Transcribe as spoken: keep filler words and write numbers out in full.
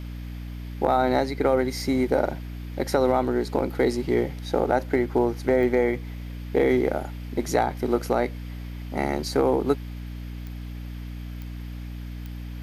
Wow, and as you can already see, the accelerometer is going crazy here, so that's pretty cool. It's very very very uh, exact, it looks like. And so look